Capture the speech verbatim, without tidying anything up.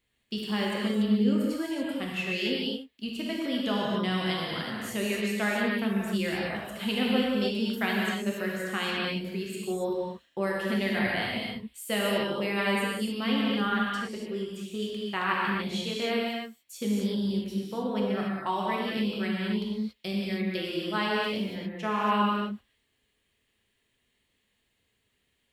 because when you move to a new country, you typically don't know anyone. So you're starting from zero. It's kind of like making friends for the first time in preschool or kindergarten. So whereas you might not typically take that initiative to meet new people when you're already ingrained in your daily life, in your job,